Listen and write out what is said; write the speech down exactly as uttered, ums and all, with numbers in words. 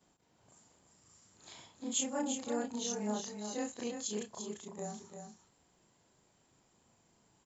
ничего не трет не жмет все впретик у тебя